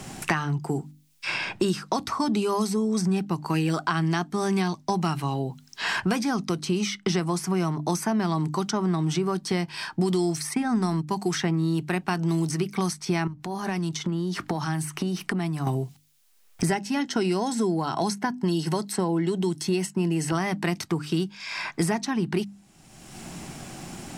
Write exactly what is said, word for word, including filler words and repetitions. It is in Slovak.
v tánku. Ich odchod Józuu znepokojil a naplňal obavou. Vedel totiž, že vo svojom osamelom kočovnom živote budú v silnom pokušení prepadnúť zvyklostiam pohraničných pohanských kmeňov. Zatiaľ, čo Józuu a ostatných vodcov ľudu tiesnili zlé predtuchy, začali pri